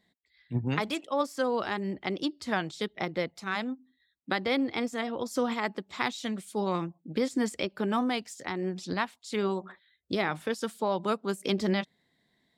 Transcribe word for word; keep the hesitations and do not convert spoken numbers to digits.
Mm-hmm. I did also an, an internship at that time. But then as I also had the passion for business economics and loved to, yeah, first of all, work with international